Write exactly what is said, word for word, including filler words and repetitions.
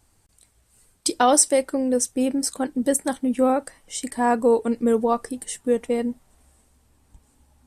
Die Auswirkungen des Bebens konnten bis nach New York, Chicago und Milwaukee gespürt werden.